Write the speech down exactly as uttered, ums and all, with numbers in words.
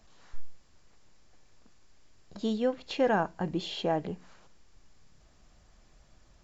Ее вчера обещали.